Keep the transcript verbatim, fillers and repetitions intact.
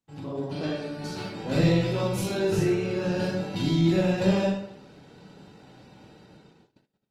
Moment, regt unsere Seele wieder.